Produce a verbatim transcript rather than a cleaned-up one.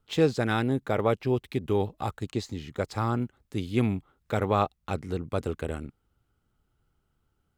چھےٚ زنانہٕ کروا چوتھ کہِ دۄہ اکھ أکِس نِش گژھان تہٕ یِم کروا ادلہٕ بدل کران۔